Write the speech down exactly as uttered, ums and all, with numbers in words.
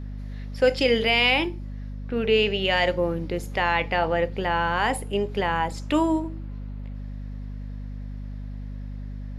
So children, today we are going to start our class in class two.